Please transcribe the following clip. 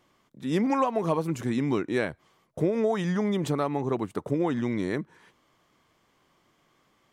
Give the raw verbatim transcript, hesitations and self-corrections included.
인물로 한번 가봤으면 좋겠어요. 인물. 예. 공오일육 님 전화 한번 걸어봅시다. 공오일육 님.